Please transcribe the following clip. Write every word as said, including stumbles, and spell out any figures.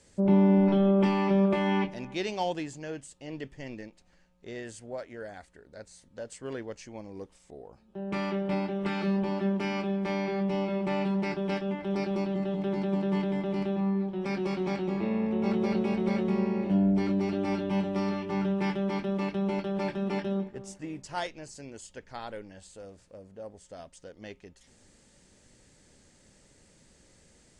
And getting all these notes independent is what you're after. That's, that's really what you want to look for. It's the tightness and the staccato-ness of, of double stops that make it